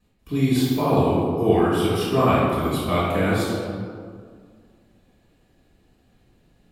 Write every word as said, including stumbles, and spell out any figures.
Please follow or subscribe to this podcast.